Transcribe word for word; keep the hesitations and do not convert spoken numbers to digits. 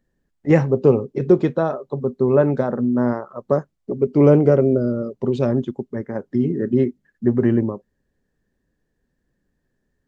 Iya, betul. Itu kita kebetulan karena apa? Kebetulan karena perusahaan cukup baik hati, jadi diberi lima.